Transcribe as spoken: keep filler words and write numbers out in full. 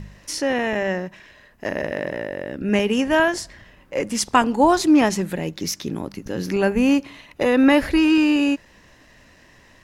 Ε, ε, μερίδας ε, της παγκόσμιας εβραϊκής κοινότητας, δηλαδή ε, μέχρι